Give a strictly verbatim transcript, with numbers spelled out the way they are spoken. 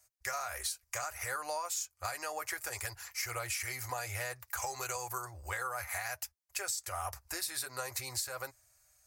Guys, got hair loss? I know what you're thinking. Should I shave my head, comb it over, wear a hat? Just stop. This is a nineteen seventy...